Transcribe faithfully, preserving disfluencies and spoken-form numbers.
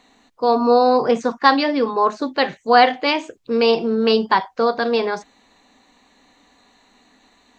Como esos cambios de humor súper fuertes me, me impactó también. O